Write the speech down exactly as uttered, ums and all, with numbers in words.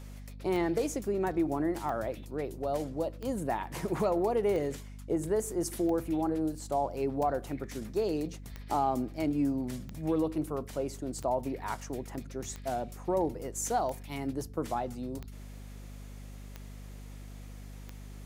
And basically you might be wondering, all right, great, well, what is that? Well, what it is, is this is for if you want to install a water temperature gauge um, and you were looking for a place to install the actual temperature uh, probe itself, and this provides you